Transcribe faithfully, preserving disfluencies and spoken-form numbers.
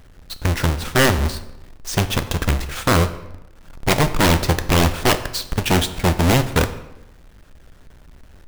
and transformers, see chapter twenty-four, were operated by effects produced through the network.